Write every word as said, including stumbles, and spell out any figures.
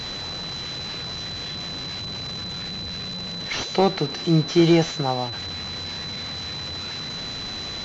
Что тут интересного?